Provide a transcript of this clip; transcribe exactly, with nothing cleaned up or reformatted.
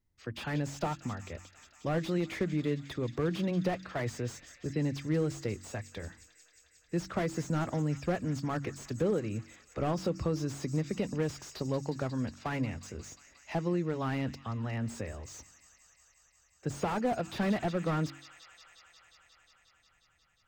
for China's stock market, largely attributed to a burgeoning debt crisis within its real estate sector. This crisis not only threatens market stability, but also poses significant risks to local government finances, heavily reliant on land sales. The saga of China Evergrande's